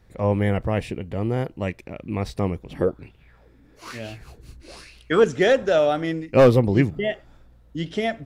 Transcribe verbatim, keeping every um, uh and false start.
oh man, I probably shouldn't have done that. Like uh, my stomach was hurting. Yeah. It was good though. I mean, oh, it was unbelievable. You can't, you can't